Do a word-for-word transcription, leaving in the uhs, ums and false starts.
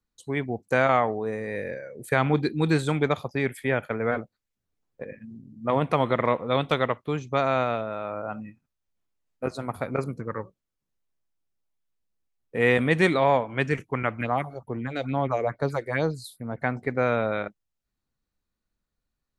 تصويب وبتاع و... وفيها مود مود الزومبي ده خطير فيها، خلي بالك. لو انت ما جرب لو انت جربتوش بقى يعني، لازم أخ... لازم تجربه. إيه، ميدل اه ميدل كنا بنلعبها كلنا، بنقعد على كذا جهاز في مكان كده.